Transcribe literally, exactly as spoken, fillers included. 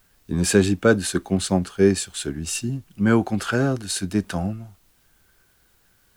Il ne s'agit pas de se concentrer sur celui-ci, mais au contraire de se détendre